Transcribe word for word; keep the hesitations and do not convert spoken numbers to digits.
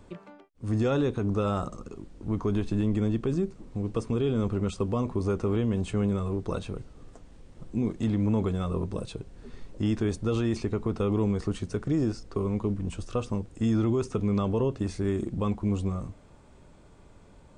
В идеале, когда вы кладете деньги на депозит, вы посмотрели, например, что банку за это время ничего не надо выплачивать. Ну, или много не надо выплачивать. И то есть даже если какой-то огромный случится кризис, то ну как бы ничего страшного. И с другой стороны, наоборот, если банку нужно